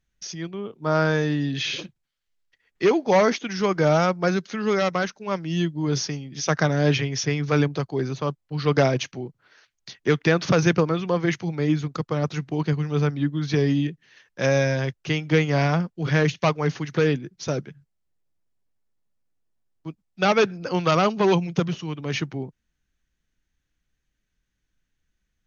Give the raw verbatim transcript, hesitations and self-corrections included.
Ensino, mas eu gosto de jogar, mas eu prefiro jogar mais com um amigo, assim, de sacanagem, sem valer muita coisa, só por jogar, tipo. Eu tento fazer pelo menos uma vez por mês um campeonato de poker com os meus amigos, e aí é, quem ganhar, o resto paga um iFood pra ele, sabe? Nada, não dá um valor muito absurdo, mas tipo,